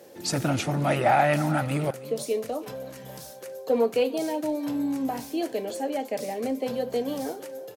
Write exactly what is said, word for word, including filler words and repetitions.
se transforma ya en un amigo. Yo siento como que he llenado un vacío que no sabía que realmente yo tenía